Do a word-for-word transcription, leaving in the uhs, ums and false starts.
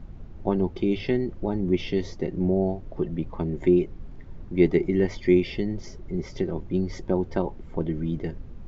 On occasion, one wishes that more could be conveyed via the illustrations instead of being spelt out for the reader.